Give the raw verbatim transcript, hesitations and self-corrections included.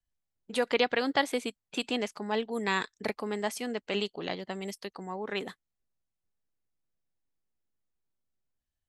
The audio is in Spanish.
Yo quería preguntar si, si si tienes como alguna recomendación de película. Yo también estoy como aburrida.